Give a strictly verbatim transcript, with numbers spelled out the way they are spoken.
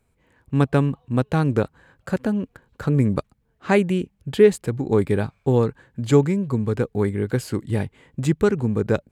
ꯃꯇꯝ ꯃꯇꯥꯡꯗ ꯈꯇꯪ ꯈꯪꯅꯤꯡꯕ, ꯍꯥꯏꯗꯤ ꯗ꯭ꯔꯦꯁꯇꯕꯨ ꯑꯣꯏꯒꯦꯔꯥ ꯑꯣꯔ ꯖꯣꯒꯤꯡꯒꯨꯝꯕꯗ ꯑꯣꯏꯔꯒꯁꯨ ꯌꯥꯏ, ꯖꯤꯞꯄꯔꯒꯨꯝꯕꯗ